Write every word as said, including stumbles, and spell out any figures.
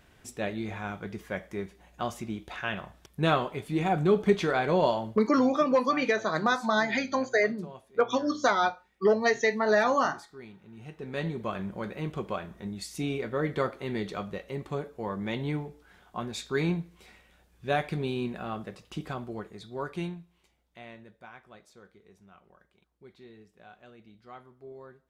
that you have a defective L C D panel. Now, if you have no picture at all, มึงก็รู้ข้างบนก็มีเอกสารมากมายให้ต้องเซ็นแล้วเขาอุตส่าห์ลงลายเซ็นมาแล้วอ่ะ and you hit the menu button or the input button and you see a very dark image of the input or menu on the screen, that can mean um, that the T COM board is working and the backlight circuit is not working, which is the L E D driver board